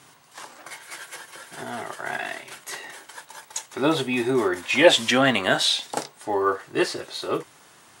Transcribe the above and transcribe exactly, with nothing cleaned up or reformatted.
Alright. For those of you who are just joining us for this episode,